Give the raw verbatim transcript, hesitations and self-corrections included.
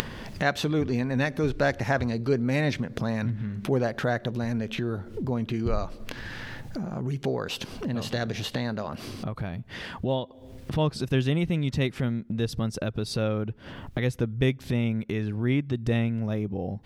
Absolutely, and, and that goes back to having a good management plan mm-hmm. for that tract of land that you're going to uh, uh, reforest and okay. establish a stand on. Okay. Well, folks, if there's anything you take from this month's episode, I guess the big thing is read the dang label.